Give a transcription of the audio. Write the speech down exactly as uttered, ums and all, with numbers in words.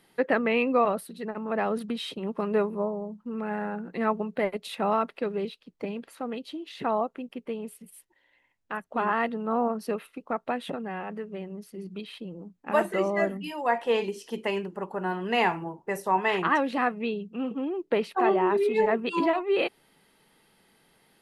Eu também gosto de namorar os bichinhos quando eu vou numa, em algum pet shop que eu vejo que tem, principalmente em shopping que tem esses Sim. aquários. Nossa, eu fico apaixonada vendo esses bichinhos. Você já Adoro. viu aqueles que tá indo procurando Nemo, pessoalmente? Ah, eu já vi. Uhum, peixe São palhaço, já vi. Já lindos! vi